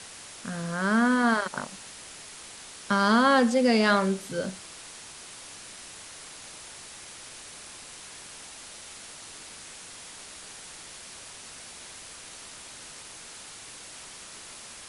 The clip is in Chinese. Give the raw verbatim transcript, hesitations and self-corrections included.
啊啊，这个样子。